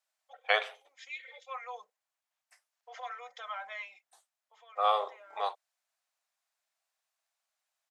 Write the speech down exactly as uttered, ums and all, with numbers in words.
حلو. في اوفرلود. اوفرلود ده معناه ايه؟ اوفرلود اه يعني